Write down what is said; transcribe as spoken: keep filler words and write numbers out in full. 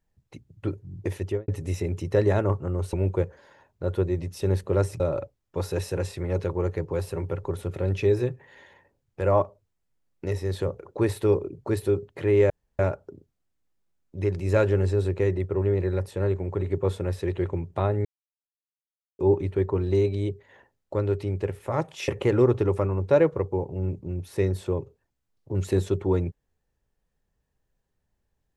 ti- tu effettivamente ti senti italiano, nonostante comunque la tua dedizione scolastica possa essere assimilata a quello che può essere un percorso francese, però nel senso questo, questo crea del disagio, nel senso che hai dei problemi relazionali con quelli che possono essere i tuoi compagni o i tuoi colleghi quando ti interfacci, perché loro te lo fanno notare o proprio un, un senso, un senso tuo in...